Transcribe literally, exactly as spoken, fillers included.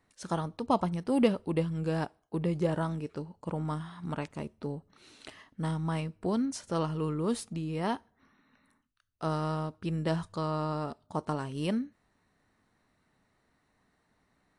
sekarang tuh papanya tuh udah udah nggak, udah jarang gitu ke rumah mereka itu. Nah Mai pun setelah lulus dia uh, pindah ke kota lain.